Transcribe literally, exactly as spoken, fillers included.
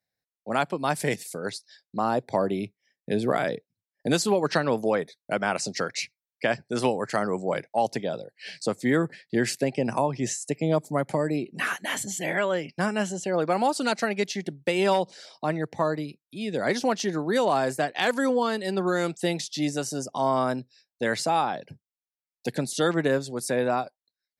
When I put my faith first, my party is right. And this is what we're trying to avoid at Madison Church. Okay, this is what we're trying to avoid altogether. So if you're you're thinking, oh, he's sticking up for my party, not necessarily, not necessarily. But I'm also not trying to get you to bail on your party either. I just want you to realize that everyone in the room thinks Jesus is on their side. The conservatives would say that